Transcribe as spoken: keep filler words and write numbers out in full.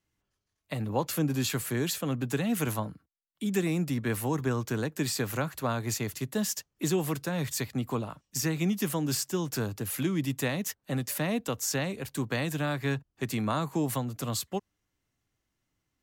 En wat vinden de chauffeurs van het bedrijf ervan? Iedereen die bijvoorbeeld elektrische vrachtwagens heeft getest, is overtuigd, zegt Nicolas. Zij genieten van de stilte, de fluiditeit en het feit dat zij ertoe bijdragen het imago van de transport